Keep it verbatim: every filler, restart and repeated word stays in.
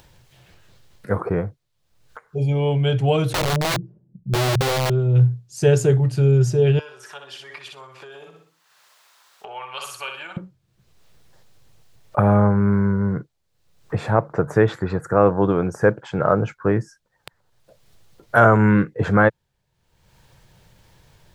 Okay. Also mit Walter White. Äh, sehr, sehr gute Serie. Das kann ich wirklich nur empfehlen. Und was ist bei dir? Ähm, Ich habe tatsächlich, jetzt gerade wo du Inception ansprichst, ähm, ich meine,